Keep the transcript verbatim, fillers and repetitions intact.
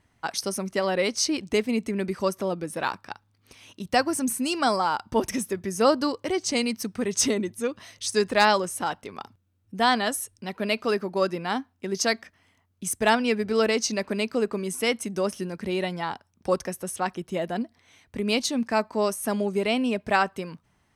A što sam htjela reći, definitivno bih ostala bez zraka. I tako sam snimala podcast epizodu rečenicu po rečenicu, što je trajalo satima. Danas, nakon nekoliko godina, ili čak ispravnije bi bilo reći nakon nekoliko mjeseci dosljednog kreiranja podcasta svaki tjedan, primjećujem kako samouvjerenije pratim